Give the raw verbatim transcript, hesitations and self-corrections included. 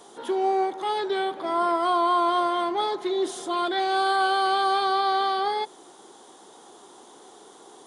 قد قامت الصلاة